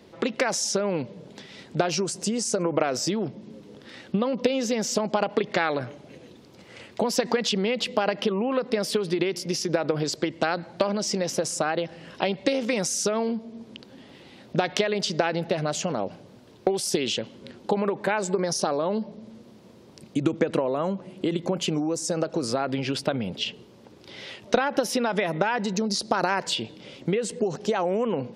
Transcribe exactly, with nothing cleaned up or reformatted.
A aplicação da justiça no Brasil não tem isenção para aplicá-la. Consequentemente, para que Lula tenha seus direitos de cidadão respeitados, torna-se necessária a intervenção daquela entidade internacional. Ou seja, como no caso do Mensalão e do Petrolão, ele continua sendo acusado injustamente. Trata-se, na verdade, de um disparate, mesmo porque a ONU